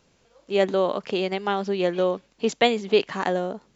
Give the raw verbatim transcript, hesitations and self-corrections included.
yellow okay and then mine also yellow his pants is red colour